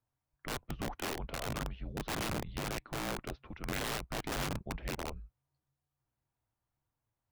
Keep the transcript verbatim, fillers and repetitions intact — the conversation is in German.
Dort besuchte er unter anderem Jerusalem, Jericho, das Tote Meer, Bethlehem und Hebron.